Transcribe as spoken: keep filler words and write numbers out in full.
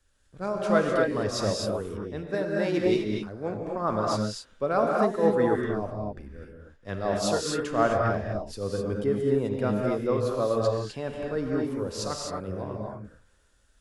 But I'll try to get myself free, and then maybe, I won't promise, but I'll think over your problem, Peter. And I'll certainly try to help, so that McGivney and Guffey and those fellows can't play you for a sucker any longer.